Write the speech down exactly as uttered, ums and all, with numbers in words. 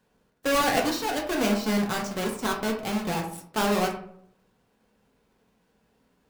For additional information on today's topic and guests, follow us